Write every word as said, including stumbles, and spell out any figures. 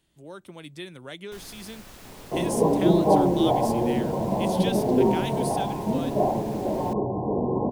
work and what he did in the regular season, his talents are obviously there. It's just a guy who's seven foot.